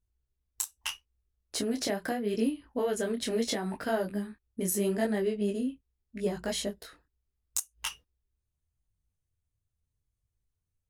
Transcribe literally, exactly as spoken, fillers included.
kimwe kyakabiri waabazamu kimwe kya mukaaga nizingana bibiri byakashatu.